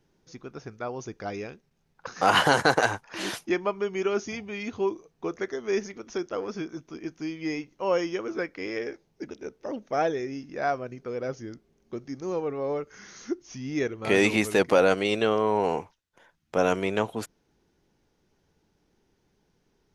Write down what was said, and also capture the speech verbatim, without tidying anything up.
cincuenta centavos se callan. Y el man me miró así y me dijo, contra que me des cincuenta centavos estoy, estoy bien. Oye, yo me saqué tan mal, le di, ya manito, gracias. Continúa, por favor. Sí, hermano. ¿Qué dijiste? Porque... Para mí no, para mí no justifica.